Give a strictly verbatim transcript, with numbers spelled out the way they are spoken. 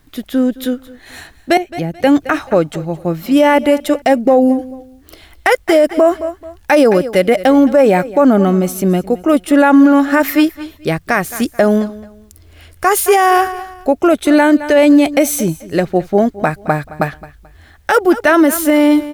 tututu be yeate ŋu axɔ dzoxɔxɔ vi aɖe tso egbɔ wu. Ete kpɔ eye wòte ɖe eŋu be yeakpɔ nɔnɔme si me koklotsu la mlɔ hafi yeaka asi eŋu. Kasia koklotsu la ŋutɔe nye esi le ƒoƒom kpakpakpa. Ebu tame sẽe.